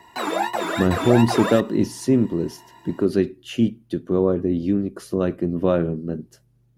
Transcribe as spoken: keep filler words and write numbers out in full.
My home setup is simplest because I cheat to provide a Unix-like environment.